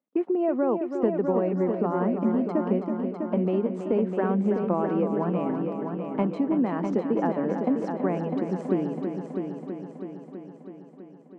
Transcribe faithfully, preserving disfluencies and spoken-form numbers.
"Give me a rope," said the boy in reply, and he took it, and made it safe round his body at one end, and to the mast at the other, and sprang into the sea.